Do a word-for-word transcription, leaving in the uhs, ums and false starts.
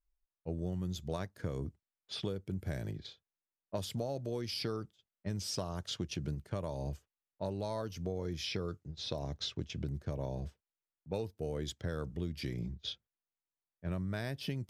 a woman's black coat, slip, and panties, a small boy's shirt and socks which had been cut off, a large boy's shirt and socks which had been cut off, both boys' pair of blue jeans, and a matching